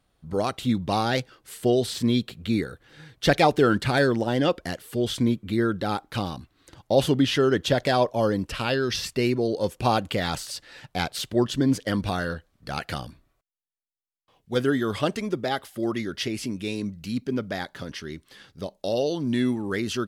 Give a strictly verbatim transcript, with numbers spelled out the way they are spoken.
Brought to you by Full Sneak Gear. Check out their entire lineup at full sneak gear dot com. Also be sure to check out our entire stable of podcasts at sportsmans empire dot com. Whether you're hunting the back forty or chasing game deep in the backcountry, the all-new Razor